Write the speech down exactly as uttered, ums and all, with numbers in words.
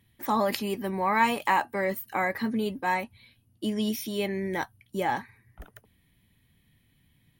mythology, the Moirai at birth are accompanied by Eleithania.